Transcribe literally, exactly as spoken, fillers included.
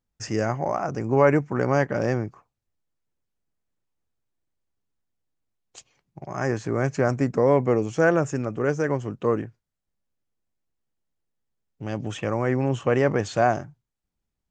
Sí, ah, joda, tengo varios problemas académicos. Joda, yo soy buen estudiante y todo, pero tú sabes la asignatura esa de consultorio. Me pusieron ahí una usuaria pesada.